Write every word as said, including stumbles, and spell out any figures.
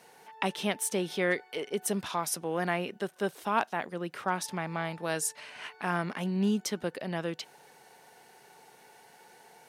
I can't stay here. It's impossible. And I, the, the thought that really crossed my mind was, um, I need to book another t-